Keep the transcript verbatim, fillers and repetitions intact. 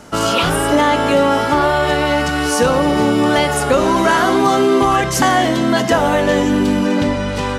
Just like your heart. So let's go round one more time, my darling.